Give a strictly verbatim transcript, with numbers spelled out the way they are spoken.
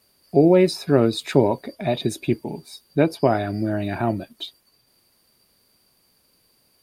Always throws chalk at his pupils. That's why I'm wearing a helmet.